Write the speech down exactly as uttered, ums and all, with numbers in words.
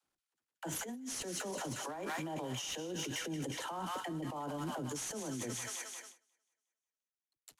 A thin circle of bright metal showed between the top and the bottom of the cylinder.